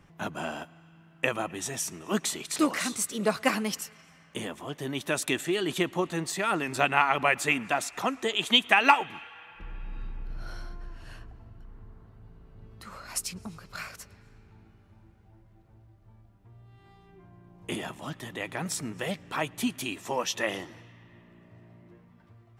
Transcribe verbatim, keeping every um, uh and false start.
Aber er war besessen, rücksichtslos. Du kanntest ihn doch gar nicht. Er wollte nicht das gefährliche Potenzial in seiner Arbeit sehen. Das konnte ich nicht erlauben. Du hast ihn umgebracht. Er wollte der ganzen Welt Paititi vorstellen.